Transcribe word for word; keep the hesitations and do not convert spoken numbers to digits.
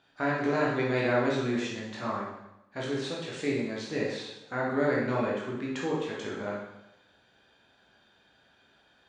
I am glad we made our resolution in time, as with such a feeling as this, our growing knowledge would be torture to her.